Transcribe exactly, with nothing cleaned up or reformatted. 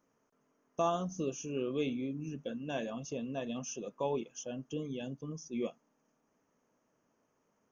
大安寺是位于日本奈良县奈良市的高野山真言宗寺院。